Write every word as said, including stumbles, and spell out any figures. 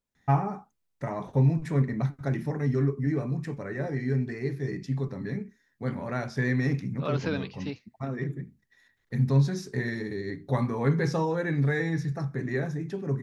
Ah, trabajó mucho en, en Baja California, yo, lo- yo iba mucho para allá, viví en D F de chico también, bueno, ahora C D M X, ¿no? Ahora Pero C D M cuando, X, cuando sí. estaba D F. Entonces, eh, cuando he empezado a ver en redes estas peleas, he dicho, pero